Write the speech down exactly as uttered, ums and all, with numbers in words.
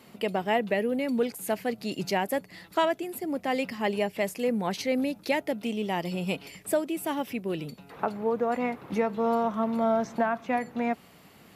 के बगैर बैरून मुल्क सफ़र की इजाज़त, ख़वातीन से मुतालिक हालिया फ़ैसले माशरे में क्या तब्दीली ला रहे हैं? सऊदी सहाफ़ी बोली, अब वो दौर है जब हम स्नैपचैट में